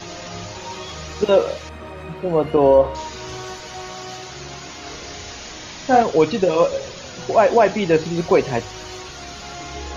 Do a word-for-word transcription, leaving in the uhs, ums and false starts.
这这么多，但我记得外外币的是不是柜台